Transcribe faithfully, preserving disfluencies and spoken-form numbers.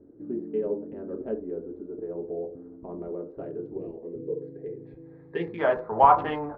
scales and arpeggios, which is available on my website as well on the books page. Thank you guys for watching.